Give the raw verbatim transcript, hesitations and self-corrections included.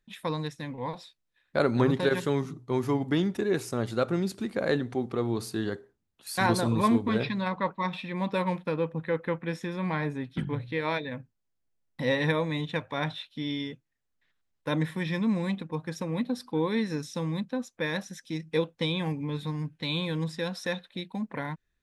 te falando desse negócio. Cara, Dá vontade Minecraft é de. um, jo- é um jogo bem interessante. Dá pra me explicar ele um pouco pra você, já que se Ah, você não, não vamos souber. continuar com a parte de montar o computador, porque é o que eu preciso mais aqui. Porque, olha, é realmente a parte que tá me fugindo muito, porque são muitas coisas, são muitas peças que eu tenho, algumas eu não tenho, eu não sei ao certo o que comprar.